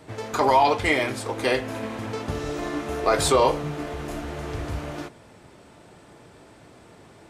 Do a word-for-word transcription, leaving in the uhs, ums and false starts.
Cover all the pins, okay? Like so.